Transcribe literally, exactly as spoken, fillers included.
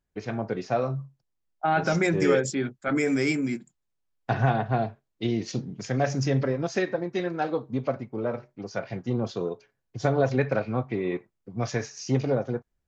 que sea motorizado. Ah, también este... te iba a decir, también de Indy. Ajá, ajá. Y su, se me hacen siempre, no sé, también tienen algo bien particular los argentinos, o son las letras, ¿no? Que, no sé, siempre las letras